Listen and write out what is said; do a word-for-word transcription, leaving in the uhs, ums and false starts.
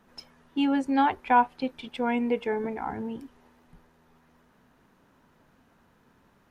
He was not drafted to join the German army.